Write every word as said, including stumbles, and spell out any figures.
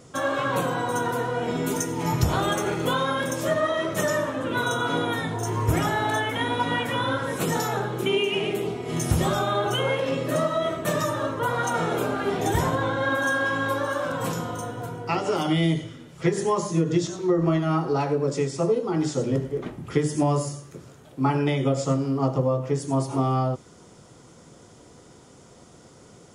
Christmas यो December महिना लागेपछि सबै मानिसहरूले क्रिसमस मान्ने गर्छन् अथवा क्रिसमसमा